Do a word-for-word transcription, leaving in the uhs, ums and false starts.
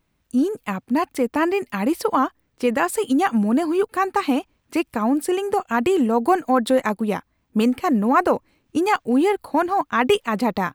ᱤᱧ ᱟᱯᱱᱟᱨ ᱪᱮᱛᱟᱱ ᱨᱤᱧ ᱟᱹᱲᱤᱥᱚᱜᱼᱟ ᱪᱮᱫᱟᱜ ᱥᱮ ᱤᱧᱟᱹᱜ ᱢᱚᱱᱮ ᱦᱩᱭᱩᱜ ᱠᱟᱱ ᱛᱟᱦᱮᱸ ᱡᱮ ᱠᱟᱣᱩᱱᱥᱮᱞᱤᱝ ᱫᱚ ᱟᱹᱰᱤ ᱞᱚᱜᱚᱱ ᱚᱨᱡᱚᱭ ᱟᱹᱜᱩᱭᱟ, ᱢᱮᱱᱠᱷᱟᱱ ᱱᱚᱶᱟ ᱫᱚ ᱤᱧᱟᱹᱜ ᱩᱭᱦᱟᱹᱨ ᱠᱷᱚᱱ ᱦᱚᱸ ᱟᱹᱰᱤ ᱟᱡᱷᱟᱴᱟ ᱾